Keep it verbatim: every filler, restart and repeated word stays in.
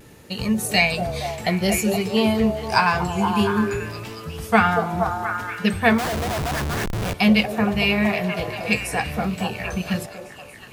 and say, and this is again um, reading from the primer, end it from there, and then it picks up from here, because